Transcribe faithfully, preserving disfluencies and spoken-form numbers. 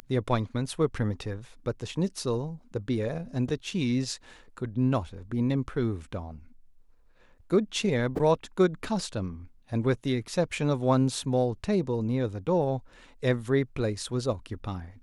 The appointments were primitive, but the schnitzel, the beer, and the cheese could not have been improved on. Good cheer brought good custom, and with the exception of one small table near the door, every place was occupied.